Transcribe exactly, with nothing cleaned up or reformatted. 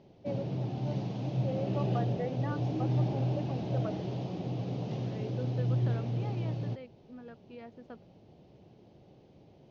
तेरे को बन गई ना, बस वो कूदते कूदते बच गई। भाई तो तेरे को शर्म नहीं आई ऐसे देख, मतलब कि ऐसे सब